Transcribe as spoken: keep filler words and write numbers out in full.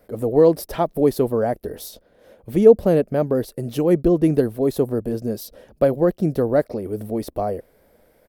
of the world's top voiceover actors. VOplanet members enjoy building their voiceover business by working directly with voice buyers.